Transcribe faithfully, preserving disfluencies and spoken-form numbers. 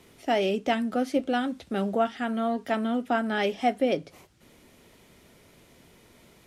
Gallai ei dangos i blant mewn gwahanol ganolfannau hefyd.